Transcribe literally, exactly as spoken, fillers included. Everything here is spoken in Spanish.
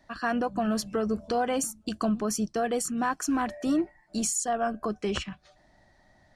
trabajando con los productores y compositores Max Martin y Savan Kotecha.